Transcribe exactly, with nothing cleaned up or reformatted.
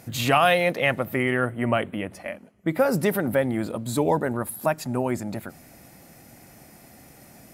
giant amphitheater, you might be a ten. Because different venues absorb and reflect noise in different